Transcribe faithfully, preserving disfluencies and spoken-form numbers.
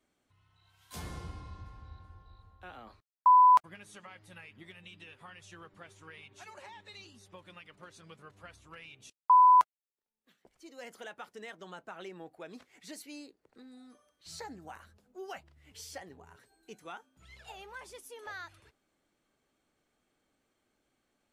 Uh-oh. We're gonna survive tonight. You're gonna need to harness your repressed rage. I don't have any! Spoken like a person with repressed rage. Tu dois être la partenaire dont m'a parlé mon Kwami. Je suis... Hmm, chat noir. Ouais, chat noir. Et toi? Et moi, je suis ma...